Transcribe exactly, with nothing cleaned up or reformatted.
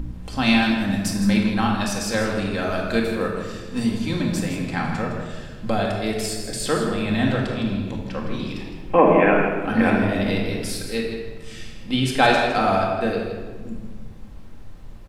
plan, and it's maybe not necessarily uh, good for the humans they encounter, but it's certainly an entertaining book to read. Oh yeah. I mean, yeah. It, it's it. These guys, uh, the